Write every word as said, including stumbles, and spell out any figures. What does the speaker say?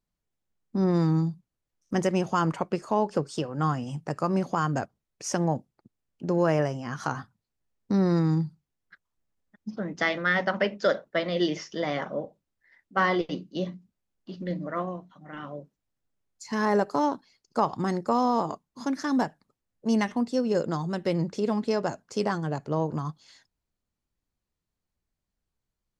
อืมมันจะมีความ tropical เขียวๆหน่อยแต่ก็มีความแบบสงบด้วยอะไรเงี้ยค่ะอืมสนใจมากต้องไปจดไว้ในลิสต์แล้วบาหลีอีกหนึ่งรอบของเราใช่แล้วก็เกาะมันก็ค่อนข้างแบบมีนักท่องเที่ยวเยอะเนาะมันเป็นที่ท่องเที่ยวแบบที่ดังระดับโลกเนาะ